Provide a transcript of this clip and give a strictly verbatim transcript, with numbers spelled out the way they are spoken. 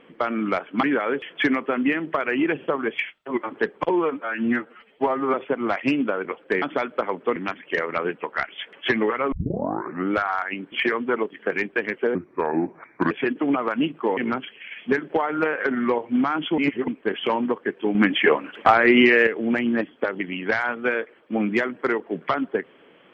van las navidades, sino también para ir estableciendo durante todo el año cuál va a ser la agenda de los temas altas autoridades que habrá de tocarse. Sin lugar a dudas, la intención de los diferentes jefes de Estado presenta un abanico de temas del cual los más urgentes son los que tú mencionas. Hay eh, una inestabilidad mundial preocupante